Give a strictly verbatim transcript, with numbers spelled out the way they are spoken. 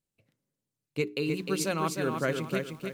Get eighty percent off your impression kit